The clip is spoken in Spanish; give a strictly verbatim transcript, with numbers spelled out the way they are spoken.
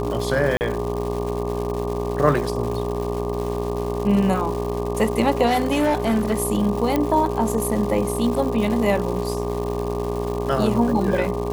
no sé, Rolling Stones. No, se estima que ha vendido entre cincuenta a sesenta y cinco millones de álbumes. No, y es no un tengo idea. hombre.